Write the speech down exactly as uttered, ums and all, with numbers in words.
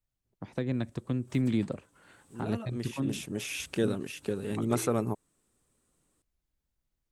محتاج انك تكون تيم ليدر لا لا، علشان مش تكون. مش مش كده مم. مش كده يعني امال ايه؟ مثلا.